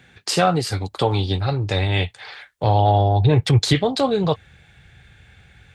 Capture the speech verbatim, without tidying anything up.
치안이 제일 걱정이긴 한데, 어, 그냥 좀 기본적인